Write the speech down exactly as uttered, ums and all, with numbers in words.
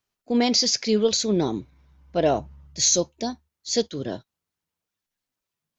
Comença a escriure el seu nom, però, de sobte, s'atura.